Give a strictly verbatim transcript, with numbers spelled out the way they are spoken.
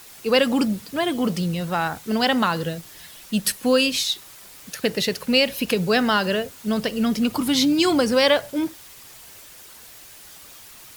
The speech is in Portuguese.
Eu era gord... não era gordinha, vá, mas não era magra. E depois, de repente deixei de comer, fiquei bué magra, não, te... não tinha curvas nenhumas, eu era um